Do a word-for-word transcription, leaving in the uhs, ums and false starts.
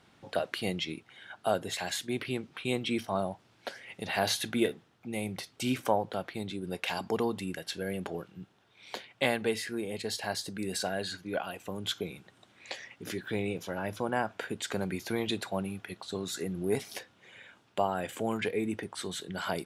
.png. Uh, this has to be a P N G file. It has to be a, named default.png with a capital D. That's very important. And basically, it just has to be the size of your iPhone screen. If you're creating it for an iPhone app, it's going to be three hundred twenty pixels in width by four hundred eighty pixels in height.